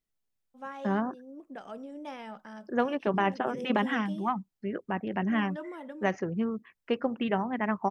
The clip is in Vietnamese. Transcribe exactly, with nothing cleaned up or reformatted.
Vay Đó, những mức độ như nào? À, giống như, cái kiểu, khi bà mà cho gửi đi bán tiền hàng, đúng cái không? Ví dụ bà đi bán hàng, ừm, đúng rồi, đúng giả rồi. sử như cái công ty đó người ta đang khó